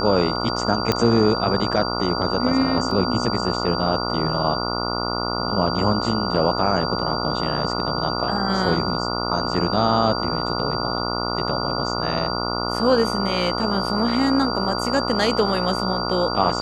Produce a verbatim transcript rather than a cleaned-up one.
ごい一致団結アメリカっていう感じだったんですけど、なんかすごいギスギスしてるなっていうのは、まあ日本人じゃわからないことなのかもしれないですけども、なんかそういうふうに感じるなっていうふうにちょっと今見てて思いますね。そうですね。多分その辺なんか間違ってないと思います、本当。あ、